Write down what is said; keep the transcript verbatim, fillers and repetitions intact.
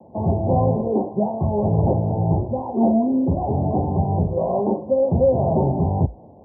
Got a wheel, all the